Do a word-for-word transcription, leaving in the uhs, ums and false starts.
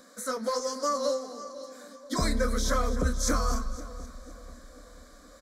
I'm all on my own. You ain't never shot with a job.